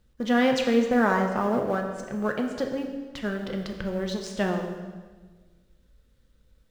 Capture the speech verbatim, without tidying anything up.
The giants raised their eyes all at once and were instantly turned into pillars of stone.